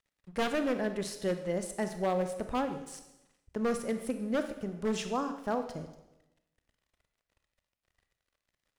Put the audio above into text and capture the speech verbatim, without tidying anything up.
Government understood this as well as the parties. The most insignificant bourgeois felt it.